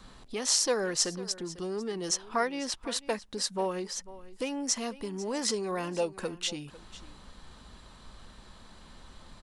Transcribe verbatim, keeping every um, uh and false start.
"Yes, sir," said Mister Bloom in his heartiest prospectus voice. "Things have been whizzing around Okochee."